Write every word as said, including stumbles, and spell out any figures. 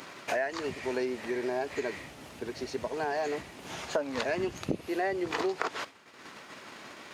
Ayan yung kulay green na yan, pinag, pinagsisibak na, ayan o. Saan yun? Ayan yung, tinayan yung blue.